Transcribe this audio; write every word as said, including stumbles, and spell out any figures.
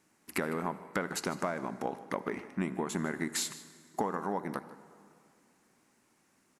mikä ei ole ihan pelkästään päivän polttavia, niin kuin esimerkiksi koiran ruokinta